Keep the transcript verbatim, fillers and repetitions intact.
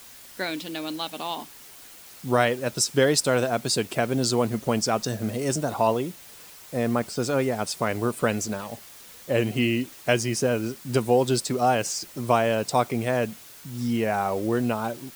grown to know and love at all. Right. At the very start of the episode, Kevin is the one who points out to him, hey, isn't that Holly? And Michael says, oh, yeah, it's fine. We're friends now. And he, as he says, divulges to us via talking head, yeah, we're not